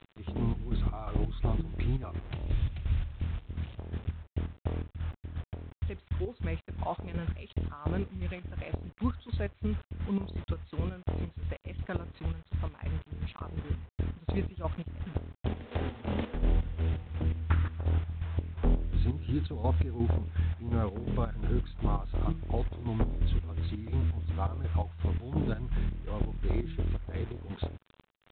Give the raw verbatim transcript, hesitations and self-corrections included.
Richtung U S A, Russland und China. Selbst Großmächte brauchen einen Rechtsrahmen, um ihre Interessen durchzusetzen und um Situationen bzw. Eskalationen zu vermeiden, die ihnen schaden würden. Und das wird sich auch nicht ändern. Wir sind hierzu aufgerufen, in Europa ein Höchstmaß an Autonomie zu erzielen und damit auch verbunden die europäische Verteidigungs-